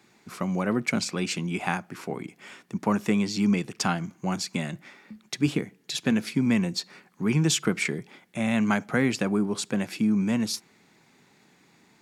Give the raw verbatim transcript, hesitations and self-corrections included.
from whatever translation you have before you. The important thing is you made the time, once again, to be here, to spend a few minutes reading the scripture. And my prayer is that we will spend a few minutes